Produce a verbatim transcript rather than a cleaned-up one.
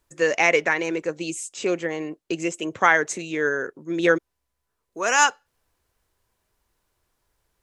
the added dynamic of these children existing prior to your your. What up?